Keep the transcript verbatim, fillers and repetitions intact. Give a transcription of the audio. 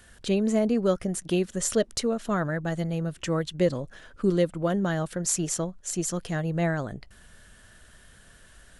James Andy Wilkins gave the slip to a farmer by the name of George Biddle, who lived one mile from Cecil, Cecil County, Maryland.